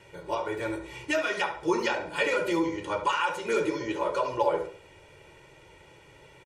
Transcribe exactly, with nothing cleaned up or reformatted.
話俾你聽啦，因為日本人喺呢個釣魚台霸佔呢個釣魚台咁耐。